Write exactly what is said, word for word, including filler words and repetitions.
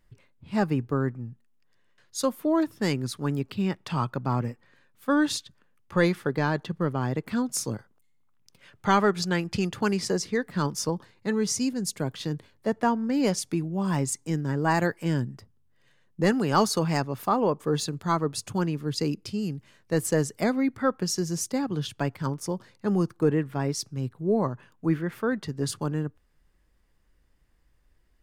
heavy burden. So four things when you can't talk about it. First, pray for God to provide a counselor. Proverbs nineteen twenty says, "Hear counsel and receive instruction, that thou mayest be wise in thy latter end." Then we also have a follow-up verse in Proverbs twenty, verse eighteen, that says, "Every purpose is established by counsel, and with good advice make war." We've referred to this one in a